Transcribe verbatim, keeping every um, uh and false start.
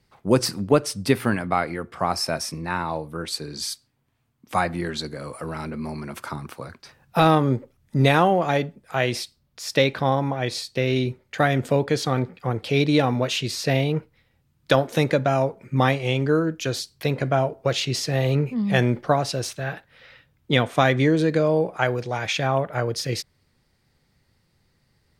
What's what's different about your process now versus five years ago around a moment of conflict? Um, now I I stay calm. I stay try and focus on on Katie, on what she's saying. Don't think about my anger. Just think about what she's saying mm-hmm. and process that. You know, five years ago, I would lash out. I would say